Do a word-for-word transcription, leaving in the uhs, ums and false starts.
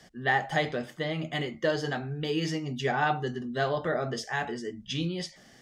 that type of thing, and it does an amazing job. The developer of this app is a genius.